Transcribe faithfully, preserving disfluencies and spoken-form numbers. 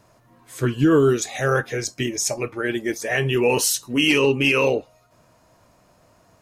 For years, Herrick has been celebrating its annual Squeal Meal.